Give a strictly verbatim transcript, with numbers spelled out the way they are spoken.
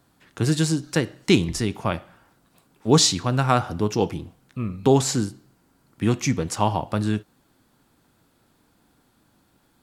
可是就是在电影这一块，我喜欢他很多作品，嗯，都是比如说剧本超好，不然就是